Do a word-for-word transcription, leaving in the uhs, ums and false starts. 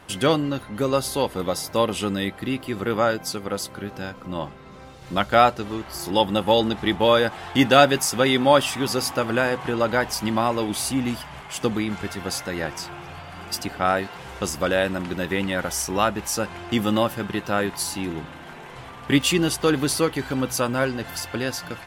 Жденных голосов и восторженные крики врываются в раскрытое окно. Накатывают, словно волны прибоя, и давят своей мощью, заставляя прилагать немало усилий, чтобы им противостоять. Стихают, позволяя на мгновение расслабиться, и вновь обретают силу. Причина столь высоких эмоциональных всплесков